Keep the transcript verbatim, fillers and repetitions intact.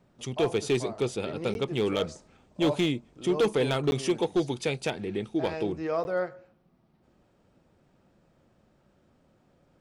Chúng tôi phải xây dựng cơ sở hạ tầng gấp nhiều lần. Nhiều khi, chúng tôi phải làm đường xuyên qua khu vực trang trại để đến khu bảo tồn.